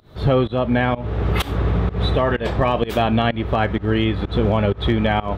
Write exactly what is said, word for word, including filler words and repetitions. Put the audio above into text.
This hose up now. Started at probably about ninety-five degrees. It's at one oh two now.